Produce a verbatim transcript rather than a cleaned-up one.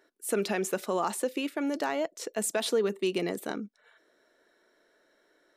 sometimes the philosophy from the diet, especially with veganism.